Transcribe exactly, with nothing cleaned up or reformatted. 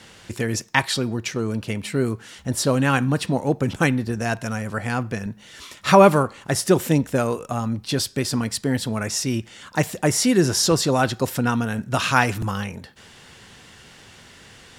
theories actually were true and came true. And so now I'm much more open-minded to that than I ever have been. However, I still think, though, um, just based on my experience and what I see, I, th- I see it as a sociological phenomenon, the hive mind.